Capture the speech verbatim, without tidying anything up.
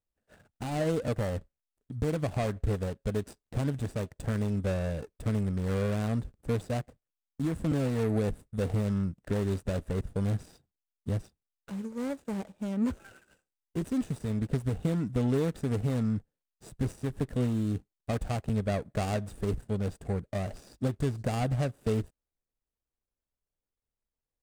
I okay, bit of a hard pivot, but it's kind of just like turning the turning the mirror around for a sec. You're familiar with the hymn "Great Is Thy Faithfulness"? Yes. I love that hymn. It's interesting because the hymn, the lyrics of the hymn, specifically are talking about God's faithfulness toward us. Like, does God have faith?